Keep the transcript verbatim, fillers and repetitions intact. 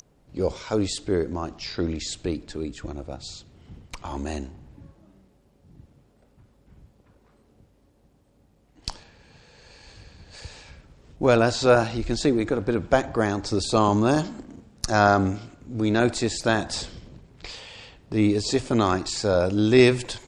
your Holy Spirit might truly speak to each one of us. Amen. Well, as uh, you can see, we've got a bit of background to the psalm there. Um, we notice that the Ziphonites uh, lived